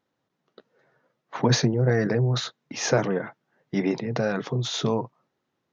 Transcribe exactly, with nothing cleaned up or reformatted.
Fue señora de Lemos y Sarriá y bisnieta de Alfonso